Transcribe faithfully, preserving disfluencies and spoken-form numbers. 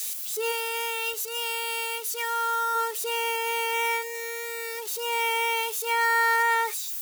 谢谢修仙，谢谢。